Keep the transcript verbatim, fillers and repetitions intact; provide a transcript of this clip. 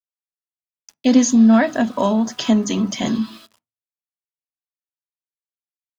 It is north of Old Kensington.